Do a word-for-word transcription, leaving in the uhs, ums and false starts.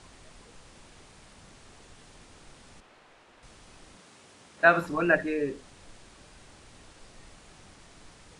لا بس بقول لك ايه،